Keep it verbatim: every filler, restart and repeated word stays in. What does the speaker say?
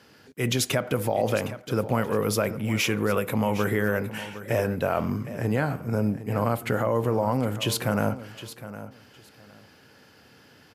it just kept evolving just kept to the point where it was like, you should really come over here. And, and, um, and yeah. And then, you know, after however long, I've just kind of, just kind of,